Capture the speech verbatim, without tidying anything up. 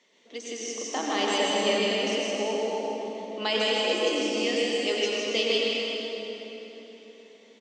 Preciso escutar mais, sabia? Eu conheço pouco, mas esses dias eu escutei